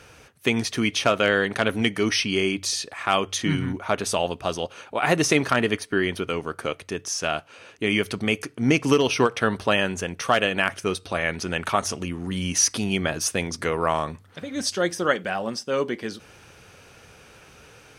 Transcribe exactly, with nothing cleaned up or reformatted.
things to each other and kind of negotiate how to mm-hmm. how to solve a puzzle. Well, I had the same kind of experience with Overcooked. It's uh, you know, you have to make make little short term plans and try to enact those plans, and then constantly re-scheme as things go wrong. I think this strikes the right balance, though, because